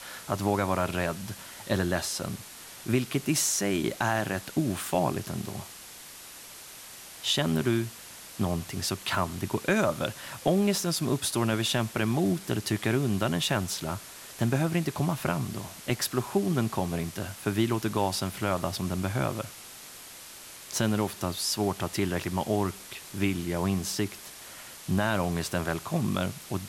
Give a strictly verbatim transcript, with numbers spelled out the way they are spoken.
att våga vara rädd eller ledsen, vilket i sig är rätt ofarligt ändå. Känner du någonting så kan det gå över. Ångesten som uppstår när vi kämpar emot eller trycker undan en känsla, den behöver inte komma fram då. Explosionen kommer inte, för vi låter gasen flöda som den behöver. Sen är det ofta svårt att ha tillräckligt med ork, vilja och insikt när ångesten väl kommer, och